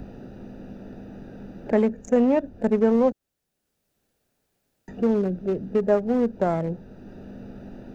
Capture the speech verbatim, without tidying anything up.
Коллекционер привело на бедовую тару.